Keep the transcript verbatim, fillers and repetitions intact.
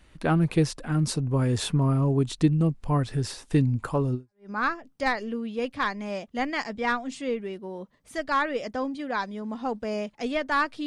The anarchist answered by a smile which did not part his thin colourless. မှာတက်လူရိတ်ခါနဲ့လက်နက်အပြောင်းအရွှေ့တွေကိုစစ်ကားတွေအသုံးပြုတာမျိုးမဟုတ်ပဲအရက်သားခီ